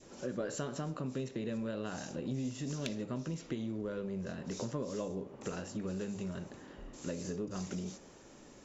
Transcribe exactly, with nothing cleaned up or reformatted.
But some some companies pay them well lah. Like you, you should know, if the companies pay you well means ah, they confirm got a lot of work plus you will learn thing one. Like it's a good company.